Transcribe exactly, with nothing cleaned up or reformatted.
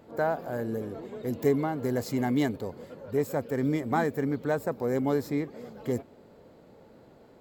Está el, el tema del hacinamiento. De esas más de tres mil plazas podemos decir que